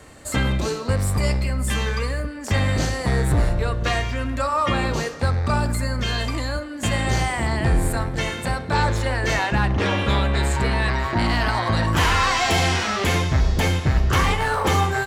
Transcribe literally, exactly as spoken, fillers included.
Blue lipstick and syringes. Your bedroom doorway with the bugs in the hinges. Something's about you that I don't understand at all. But I, I don't wanna